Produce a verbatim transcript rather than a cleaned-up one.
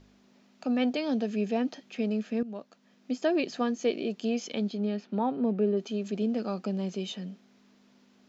commenting on the revamped training framework Mister Ritz once said it gives engineers more mobility within the organisation